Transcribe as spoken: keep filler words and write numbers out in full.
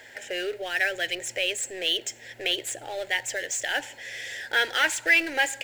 Food, water, living space, mate, mates, all of that sort of stuff. Um, offspring must